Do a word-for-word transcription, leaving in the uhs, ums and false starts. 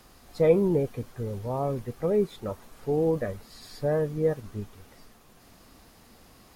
Chain naked to avoid deprivation of food and severe beatings.